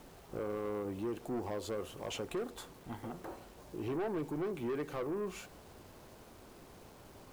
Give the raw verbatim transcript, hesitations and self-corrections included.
երկու հազար աշակերտ, հիմա մենք ունենք երեք հարյուր